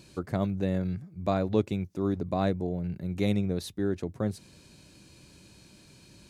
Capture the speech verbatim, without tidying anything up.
overcome them by looking through the Bible and, and gaining those spiritual principles.